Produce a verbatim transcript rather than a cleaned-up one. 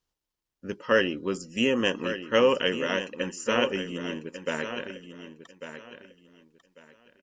The party was vehemently pro-Iraq and sought a union with Baghdad.